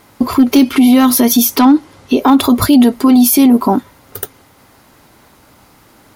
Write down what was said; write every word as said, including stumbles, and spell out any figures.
recruté plusieurs assistants et entreprit de policer le camp.